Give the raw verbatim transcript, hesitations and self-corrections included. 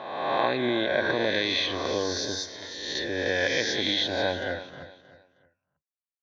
Any accommodation closest to the exhibition center?